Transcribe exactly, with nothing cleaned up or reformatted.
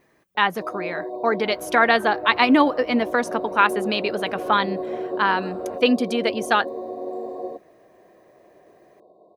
as a career? Or did it start as a, I, I know in the first couple classes, maybe it was like a fun um, thing to do that you saw